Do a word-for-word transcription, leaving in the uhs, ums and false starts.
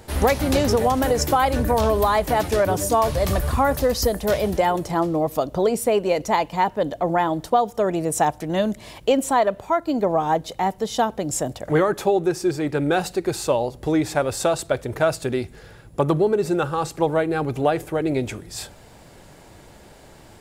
Breaking news, a woman is fighting for her life after an assault at MacArthur Center in downtown Norfolk. Police say the attack happened around twelve thirty this afternoon inside a parking garage at the shopping center. We are told this is a domestic assault. Police have a suspect in custody, but the woman is in the hospital right now with life-threatening injuries.